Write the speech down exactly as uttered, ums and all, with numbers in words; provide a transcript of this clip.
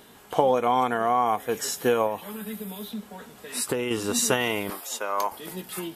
pull it on or off, it still stays the same. So